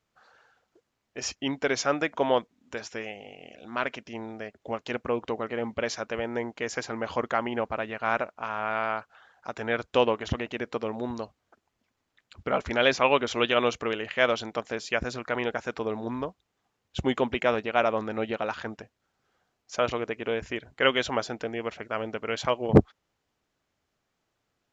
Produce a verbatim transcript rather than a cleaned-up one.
es interesante cómo desde el marketing de cualquier producto o cualquier empresa te venden que ese es el mejor camino para llegar a, a tener todo, que es lo que quiere todo el mundo. Pero al final es algo que solo llegan los privilegiados. Entonces, si haces el camino que hace todo el mundo, es muy complicado llegar a donde no llega la gente. ¿Sabes lo que te quiero decir? Creo que eso me has entendido perfectamente, pero es algo...